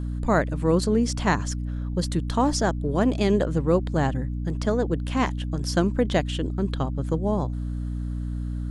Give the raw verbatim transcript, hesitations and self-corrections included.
Part of Rosalie's task was to toss up one end of the rope ladder until it would catch on some projection on top of the wall.